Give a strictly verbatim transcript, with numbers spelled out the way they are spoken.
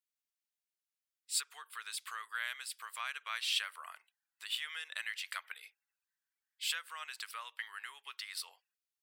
Support for this program is provided by Chevron, the human energy company. Chevron is developing renewable diesel,